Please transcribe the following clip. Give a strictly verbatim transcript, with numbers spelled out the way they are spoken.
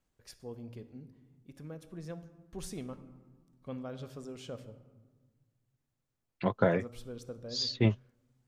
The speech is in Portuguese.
Exploding Kitten, e tu metes, por exemplo, por cima, quando vais a fazer o shuffle. Ok. Estás a perceber a estratégia? Sim.